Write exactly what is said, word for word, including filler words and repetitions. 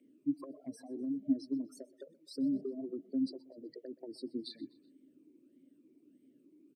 for asylum has been accepted, saying they are victims of political persecution.